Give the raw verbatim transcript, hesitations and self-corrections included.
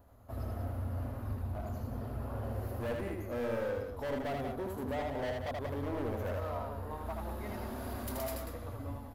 Jadi eh, korban itu sudah melompat lebih dulu ya. Melompat mungkin dua detik sebelum